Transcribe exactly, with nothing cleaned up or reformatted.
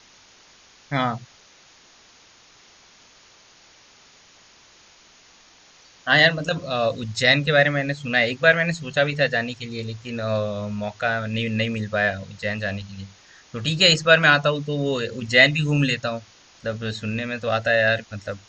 हाँ हाँ यार, मतलब अ, उज्जैन के बारे में मैंने सुना है। एक बार मैंने सोचा भी था जाने के लिए, लेकिन अ, मौका नहीं नहीं मिल पाया उज्जैन जाने के लिए। तो ठीक है, इस बार मैं आता हूँ तो वो उज्जैन भी घूम लेता हूँ। मतलब सुनने में तो आता है यार, मतलब